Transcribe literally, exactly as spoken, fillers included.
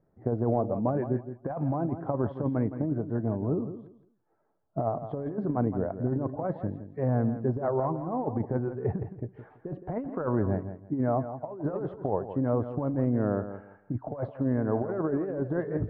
because they want the money. That money covers so many things that they're going to lose. Uh, so it is a money grab. There's no question. And is that wrong? No, because it, it, it's paying for everything. You know, all these other sports, you know, swimming or equestrian or whatever it is, it,